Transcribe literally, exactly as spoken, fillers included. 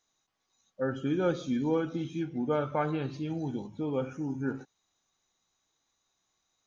而随着许多地区不断发现新物种，这个数字